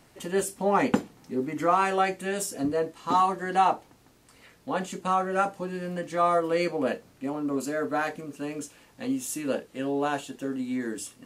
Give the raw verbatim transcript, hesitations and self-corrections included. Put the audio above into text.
To this point. It'll be dry like this, and then powder it up. Once you powder it up, put it in the jar, label it. Get one of those air vacuum things, and you seal it. It'll last you thirty years.